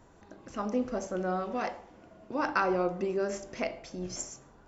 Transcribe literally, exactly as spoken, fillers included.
something personal what what are your biggest pet peeves